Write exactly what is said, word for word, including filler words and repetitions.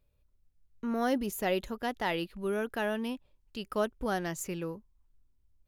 মই বিচাৰি থকা তাৰিখবোৰৰ কাৰণে টিকট পোৱা নাছিলোঁ।